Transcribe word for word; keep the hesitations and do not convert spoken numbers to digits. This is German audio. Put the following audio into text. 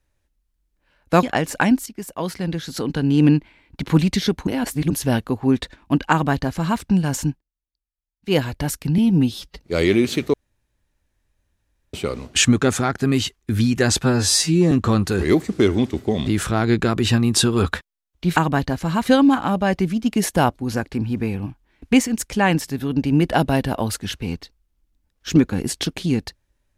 Warum als einziges ausländisches Unternehmen die politische Poesie ins Werk geholt und Arbeiter verhaften lassen? Wer hat das genehmigt? Schmücker fragte mich, wie das passieren konnte. Die Frage gab ich an ihn zurück. Die Arbeiterverhaftung arbeite wie die Gestapo, sagt ihm Ribeiro. Bis ins Kleinste würden die Mitarbeiter ausgespäht. Schmücker ist schockiert.